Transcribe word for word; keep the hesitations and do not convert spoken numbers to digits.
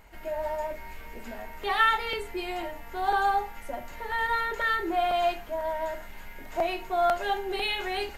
God, cause my God is beautiful. So I put on my makeup and pray for a miracle.